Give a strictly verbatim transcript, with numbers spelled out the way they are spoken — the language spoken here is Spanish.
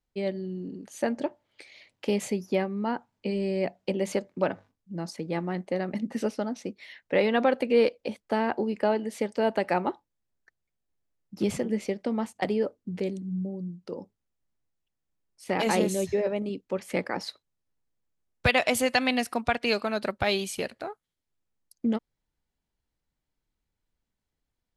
el centro, que se llama eh, el desierto, bueno, no se llama enteramente esa zona, sí, pero hay una parte que está ubicado el desierto de Atacama y es el Ujú. desierto más árido del mundo. O sea, Ese ahí no es. llueve ni por si acaso. Pero ese también es compartido con otro país, ¿cierto? No,